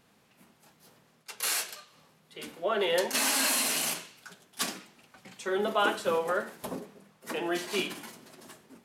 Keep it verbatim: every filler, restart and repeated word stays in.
Take one in, turn the box over, and repeat.